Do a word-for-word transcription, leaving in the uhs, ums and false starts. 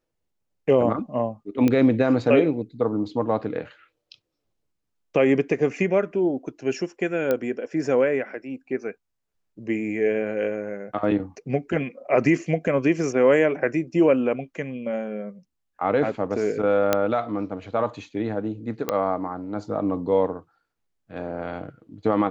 اه تمام. اه. وتقوم جاي مديها مسامير طيب. وتضرب المسمار لغايه الاخر. طيب انت كان في برضو كنت بشوف كده بيبقى في زوايا حديد كده، بي آه، ايوه ممكن اضيف ممكن اضيف الزوايا الحديد دي ولا ممكن آه، عارفها، هت بس آه، لا، ما انت مش هتعرف تشتريها، دي دي بتبقى مع الناس بقى النجار، آه، بتبقى مع